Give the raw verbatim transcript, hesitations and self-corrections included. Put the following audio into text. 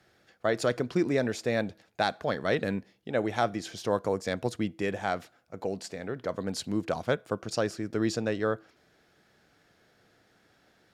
right? So I completely understand that point, right? And, you know, we have these historical examples. We did have a gold standard. Governments moved off it for precisely the reason that you're